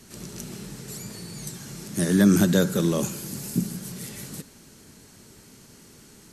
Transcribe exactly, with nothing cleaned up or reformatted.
اعلم هداك الله.